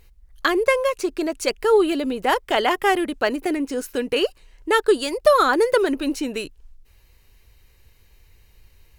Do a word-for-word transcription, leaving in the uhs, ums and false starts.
అందంగా చెక్కిన చెక్క ఊయల మీద కళాకారుడి పనితనం చూస్తుంటే నాకు ఎంతో ఆనందమనిపించింది.